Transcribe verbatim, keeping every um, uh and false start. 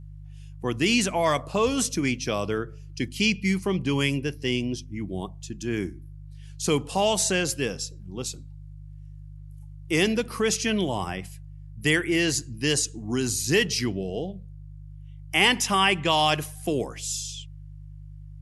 For these are opposed to each other to keep you from doing the things you want to do. So Paul says this, listen, in the Christian life, there is this residual anti-God force.